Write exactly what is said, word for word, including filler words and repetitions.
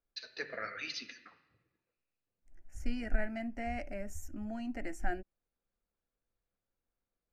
interesante para la logística, ¿no? Sí, realmente es muy interesante.